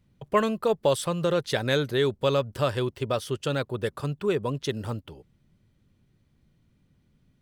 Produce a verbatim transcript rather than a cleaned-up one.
ଆପଣଙ୍କ ପସନ୍ଦର ଚ୍ୟାନେଲରେ ଉପଲବ୍ଧ ହେଉଥିବା ସୂଚନାକୁ ଦେଖନ୍ତୁ ଏବଂ ଚିହ୍ନନ୍ତୁ ।